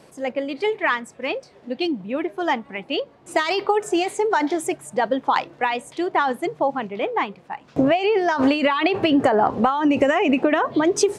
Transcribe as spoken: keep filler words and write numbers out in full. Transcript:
It's like a little transparent, looking beautiful and pretty. Saree code C S M one two six five five. Price two thousand four hundred ninety-five. Very lovely Rani pink color. Baagundi kada idi kuda manchi